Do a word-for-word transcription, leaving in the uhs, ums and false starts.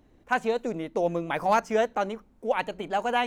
ถ้าเชื้ออยู่ในตัวมึงหมายความว่าเชื้อตอนนี้กูอาจจะติดแล้วก็ได้